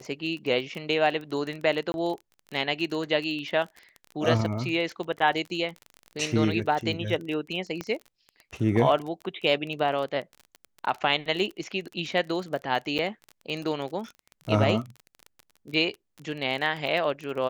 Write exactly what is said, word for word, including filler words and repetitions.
जैसे कि graduation day वाले दो दिन पहले तो वो नैना की दोस्त जागी ईशा पूरा हाँ सब हाँ चीजें इसको बता देती है, तो इन दोनों ठीक की है बातें ठीक नहीं है चल रही होती हैं सही से, ठीक है और वो कुछ कह भी नहीं पा रहा होता है। अब फाइनली इसकी ईशा दोस्त बताती है इन दोनों को कि हाँ भाई हाँ ये जो नैना है और जो रो,